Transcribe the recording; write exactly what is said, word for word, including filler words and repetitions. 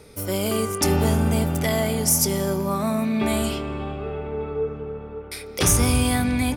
Faith to believe that you still want me. They say I need